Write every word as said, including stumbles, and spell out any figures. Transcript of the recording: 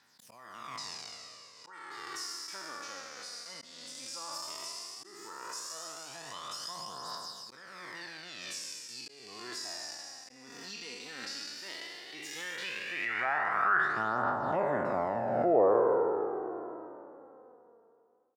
Farms. Rats. Temperatures. Engines. Exhaust kits. Roof racks. Whatever eBay Motors has. And with eBay Guaranteed Fit, it's guaranteed to be right.